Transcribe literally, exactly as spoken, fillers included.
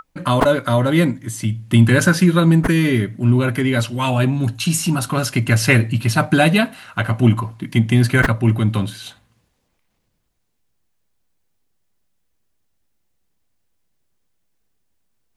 Ahora, ahora bien, si te interesa así realmente un lugar que digas, wow, hay muchísimas cosas que, que hacer y que sea playa, Acapulco. Ti- ti- Tienes que ir a Acapulco entonces.